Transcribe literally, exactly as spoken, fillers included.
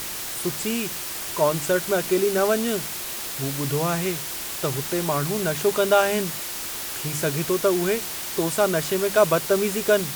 सुची, कॉन्सर्ट में अकेली न वञु। मूं ॿुधो आहे त हुते माण्हू नशो कंदा आहिनि। थी सघे थो त उहे तोसां नशे में का बदतमीज़ी कनि।